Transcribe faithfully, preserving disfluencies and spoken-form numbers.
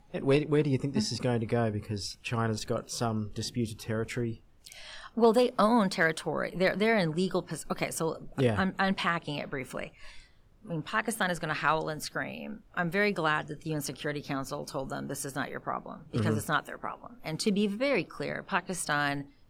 Where, where do you think this is going to go? Because China's got some disputed territory. Well, they own territory. They're they're in legal pos- Okay, so yeah. I'm unpacking it briefly. I mean, Pakistan is going to howl and scream. I'm very glad that the U N Security Council told them this is not your problem, because mm-hmm. it's not their problem. And to be very clear, Pakistan